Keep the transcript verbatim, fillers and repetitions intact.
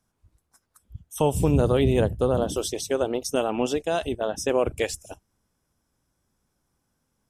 Fou fundador i director de l'Associació d'Amics de la Música i de la seva orquestra.